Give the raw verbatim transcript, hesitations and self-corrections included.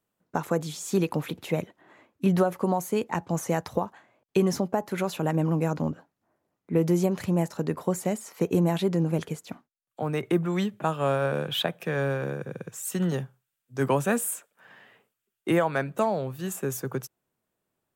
parfois difficiles et conflictuels. Ils doivent commencer à penser à trois et ne sont pas toujours sur la même longueur d'onde. Le deuxième trimestre de grossesse fait émerger de nouvelles questions. On est ébloui par euh, chaque euh, signe de grossesse et en même temps, on vit ce, ce quotidien.